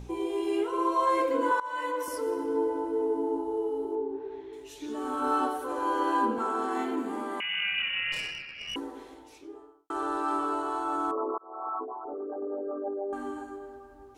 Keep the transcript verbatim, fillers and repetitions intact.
Die Äuglein zu, schlafe mein Herz, schlafe.